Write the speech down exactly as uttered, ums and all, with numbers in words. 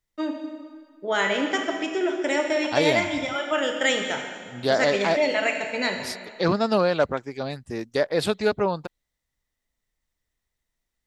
Mm, cuarenta capítulos creo que vi Ah, que eran y ya. ya voy por el treinta. O Ya, sea que eh, ya ah, estoy en la recta final. es es una novela prácticamente. Ya, eso te iba a preguntar.